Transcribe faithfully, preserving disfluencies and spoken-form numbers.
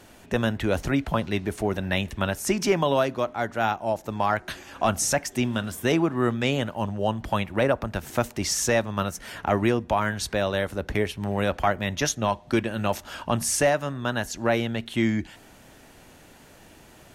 them into a three-point lead before the ninth minute. C J Malloy got Ardra off the mark on sixteen minutes. They would remain on one point right up into fifty-seven minutes. A real barn spell there for the Pearson Memorial Park men, just not good enough. On seven minutes, Ryan McHugh